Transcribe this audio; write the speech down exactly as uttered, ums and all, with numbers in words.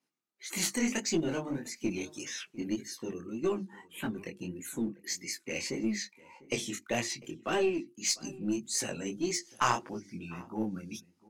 Στις τρεις τα ξημερώματα της Κυριακής, οι νύχτες των ρολογιών θα μετακινηθούν στις τέσσερις. Έχει φτάσει και πάλι η στιγμή της αλλαγής από τη λεγόμενη